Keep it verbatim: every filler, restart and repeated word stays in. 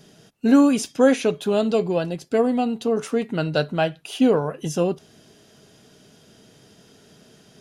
Lou is pressured to undergo an experimental treatment that might cure his autism.